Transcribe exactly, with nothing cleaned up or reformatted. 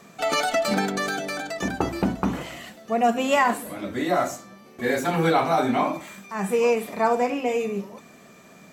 Buenos días. Buenos días. Que deseamos de la radio, ¿no? Así es, Raudel y Lady.